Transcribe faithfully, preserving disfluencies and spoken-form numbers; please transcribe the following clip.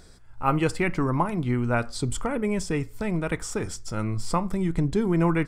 I'm just here to remind you that subscribing is a thing that exists and something you can do in order